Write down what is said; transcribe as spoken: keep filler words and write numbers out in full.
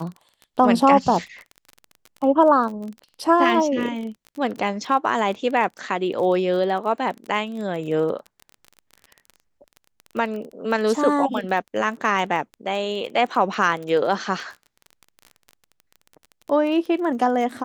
ตองเหมือนกัน ชอบแบบใช้พลังใช่ ใช่ใช่เหมือนกันชอบอะไรที่แบบคาร์ดิโอเยอะแล้วก็แบบได้เหงื่อเยอะมันมันรู้ใช่สึกว่าเหมือนแบบร่างกายแบบได้ได้เผาผลาญเยอะอะค่ะ อุ้ยคิดเหมือนกันเลยค่